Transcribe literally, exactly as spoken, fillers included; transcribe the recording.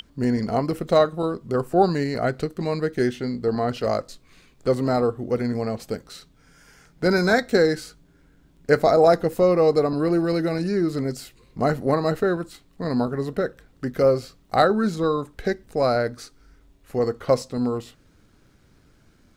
meaning I'm the photographer. They're for me. I took them on vacation. They're my shots. Doesn't matter what anyone else thinks. Then in that case, if I like a photo that I'm really, really going to use and it's my one of my favorites, I'm going to mark it as a pick, because I reserve pick flags for the customers